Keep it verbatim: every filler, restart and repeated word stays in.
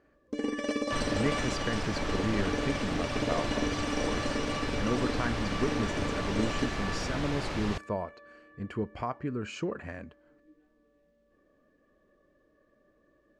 Nick has spent his career thinking about the Bauhaus, of course, and over time he's witnessed its evolution from a seminal school of thought into a popular shorthand